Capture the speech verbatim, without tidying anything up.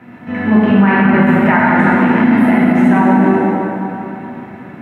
looking like this Doctor Williams. And so